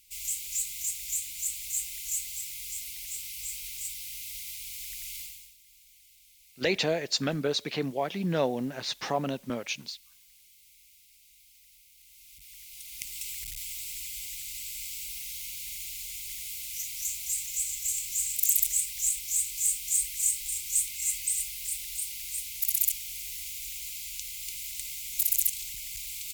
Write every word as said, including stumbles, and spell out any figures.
Later, its members became widely known as prominent merchants.